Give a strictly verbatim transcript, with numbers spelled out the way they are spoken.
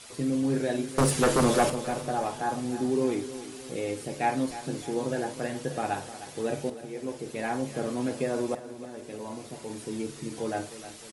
siendo muy realistas, creo que nos va a tocar trabajar muy duro y eh, sacarnos el sudor de la frente para poder conseguir lo que queramos, pero no me queda duda de que lo vamos a conseguir, Nicolás.